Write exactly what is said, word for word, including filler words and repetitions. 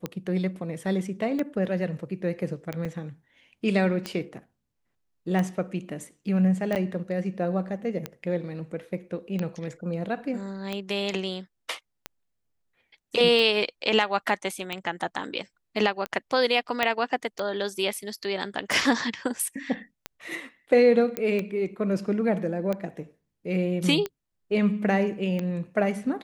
poquito y le pones salecita y le puedes rallar un poquito de queso parmesano. Y la brocheta, las papitas y una ensaladita, un pedacito de aguacate, ya te quedó el menú perfecto y no comes comida rápida. Ay, Deli. Sí, Eh, el aguacate sí me encanta también. El aguacate, podría comer aguacate todos los días si no estuvieran tan caros. pero eh, que conozco el lugar del aguacate. Em, ¿Sí? en, Pri- en PriceMart